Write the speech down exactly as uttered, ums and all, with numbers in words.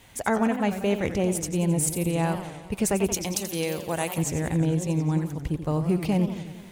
are one of my favorite days to be in the studio because I get to interview what I consider amazing, wonderful people who can